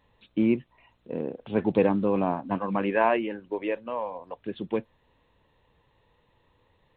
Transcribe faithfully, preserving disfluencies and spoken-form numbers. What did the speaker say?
ir eh, recuperando la, la normalidad y el gobierno, los presupuestos